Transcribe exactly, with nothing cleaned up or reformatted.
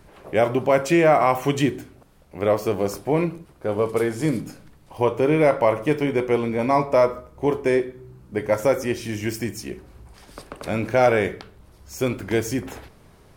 Iar după aceea a fugit. Vreau să vă spun că vă prezint hotărârea parchetului de pe lângă Înalta Curte de Casație și Justiție, în care sunt găsit